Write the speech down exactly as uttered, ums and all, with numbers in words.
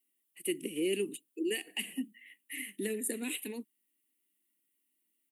هتدّيها له بش لأ، لو سمحت مم